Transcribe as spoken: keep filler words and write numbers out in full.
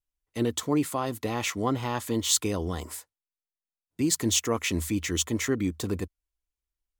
and a twenty-five to one half inch scale length. These construction features contribute to the